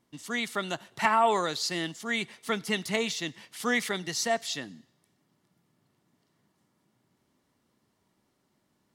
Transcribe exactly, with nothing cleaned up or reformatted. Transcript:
free from the power of sin, free from temptation, free from deception.